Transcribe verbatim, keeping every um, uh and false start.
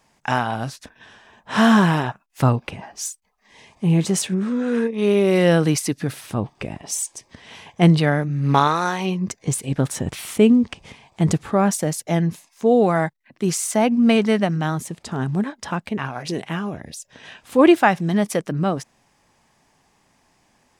of ah, focus. And you're just really super focused. And your mind is able to think and to process. And for these segmented amounts of time, we're not talking hours and hours, forty-five minutes at the most.